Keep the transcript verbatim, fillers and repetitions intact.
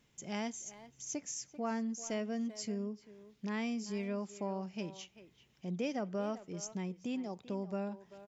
S six one seven two nine zero four H and date of birth is nineteenth October